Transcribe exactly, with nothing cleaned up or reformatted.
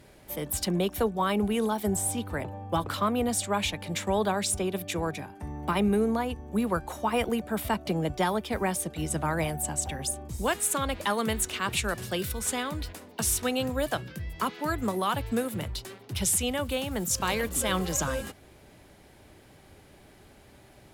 methods to make the wine we love in secret while communist Russia controlled our state of Georgia. By moonlight, we were quietly perfecting the delicate recipes of our ancestors. What sonic elements capture a playful sound? A swinging rhythm, upward melodic movement, casino game-inspired sound design.